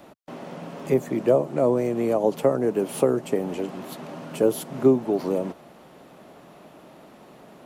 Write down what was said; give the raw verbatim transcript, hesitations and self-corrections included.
If you don't know any alternative search engines, just Google them.